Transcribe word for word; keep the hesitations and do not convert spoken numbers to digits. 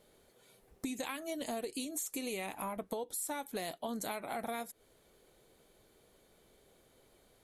Bydd angen yr un sgiliau ar bob safle ond ar raddfa